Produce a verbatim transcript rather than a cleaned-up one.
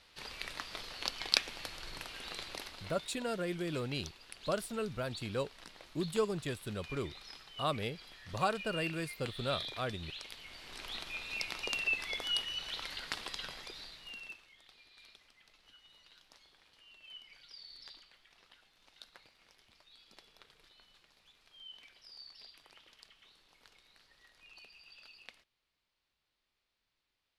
దక్షిణ రైల్వేలోని పర్సనల్ బ్రాంచీలో ఉద్యోగం చేస్తున్నప్పుడు ఆమె భారత రైల్వేస్ తరఫున ఆడింది.